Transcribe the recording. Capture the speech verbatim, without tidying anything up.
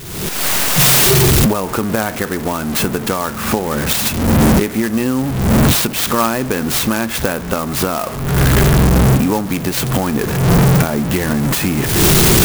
Welcome back, everyone, to the Dark Forest. If you're new, subscribe and smash that thumbs up. You won't be disappointed, I guarantee it.